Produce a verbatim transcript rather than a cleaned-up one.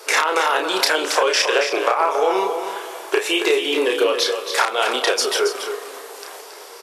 Kanaanitern vollstrecken. Warum befiehlt der liebende Gott, Kanaaniter zu töten?